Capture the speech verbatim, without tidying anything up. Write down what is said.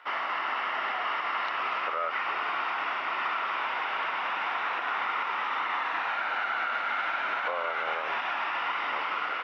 Страшно.